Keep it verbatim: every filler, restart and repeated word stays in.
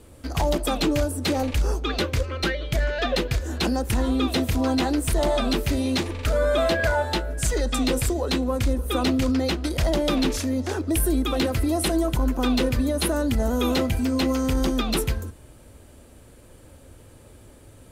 Out of close, girl. And no time for phone and selfie. Straight to your soul, you will get from you make the entry. Me see it on your face and you come on the base. I love you once.